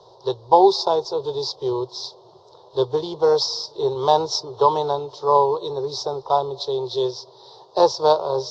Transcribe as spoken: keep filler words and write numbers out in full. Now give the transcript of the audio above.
that both sides of the disputes, the believers in man's dominant role in recent climate changes, as well as